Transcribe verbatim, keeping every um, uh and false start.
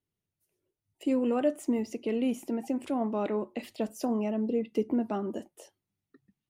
Fjolårets musiker lyste med sin frånvaro efter att sångaren brutit med bandet.